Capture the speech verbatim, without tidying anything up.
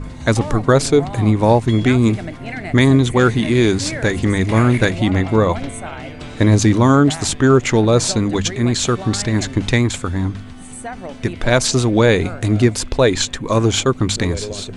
As a progressive and evolving being, man is where he is, that he may learn, that he may grow. And as he learns the spiritual lesson which any circumstance contains for him, it passes away and gives place to other circumstances.